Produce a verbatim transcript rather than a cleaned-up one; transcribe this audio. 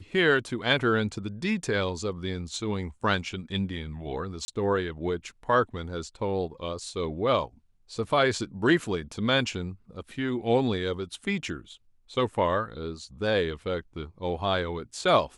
here to enter into the details of the ensuing French and Indian War, the story of which Parkman has told us so well. Suffice it briefly to mention a few only of its features, so far as they affect the Ohio itself.